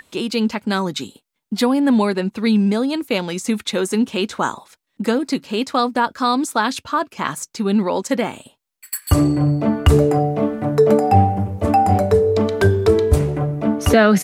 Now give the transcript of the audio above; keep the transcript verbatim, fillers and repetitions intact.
engaging technology. Join the more than three million families who've chosen K twelve. Go to K twelve dot com slash podcast to enroll today. So